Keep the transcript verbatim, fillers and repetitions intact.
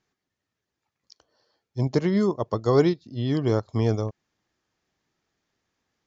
интервью а поговорить и юлия ахмедова